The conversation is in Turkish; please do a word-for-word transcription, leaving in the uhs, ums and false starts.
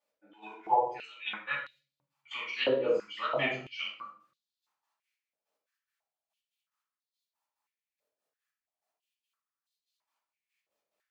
Doğru prompt yazamayanlar sonuçta yazıcılar mevcut şu anda.